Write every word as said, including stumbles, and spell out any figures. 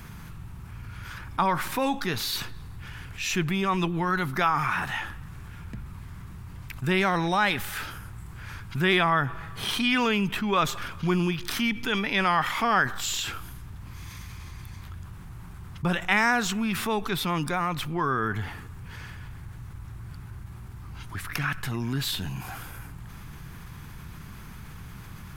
Our focus should be on the Word of God. They are life. They are healing to us when we keep them in our hearts. But as we focus on God's Word, we've got to listen.